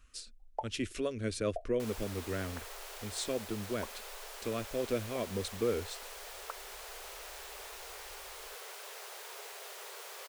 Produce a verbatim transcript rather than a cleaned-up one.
and she flung herself prone upon the ground, and sobbed and wept, till I thought her heart must burst.